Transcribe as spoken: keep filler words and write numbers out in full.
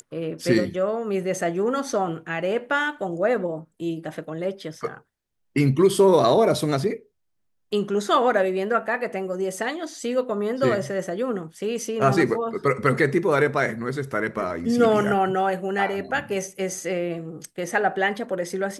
Eh, pero Sí. yo, mis desayunos son arepa con huevo y café con leche, o sea, Incluso ahora son así. incluso ahora viviendo acá, que tengo diez años, sigo comiendo Sí. ese desayuno. Sí, sí, Ah, no, sí, no pero, puedo. pero- pero ¿qué tipo de arepa es? No es esta arepa No, insípida. no, no, es una Ah, arepa que es, es, eh, que es a la plancha, por decirlo así.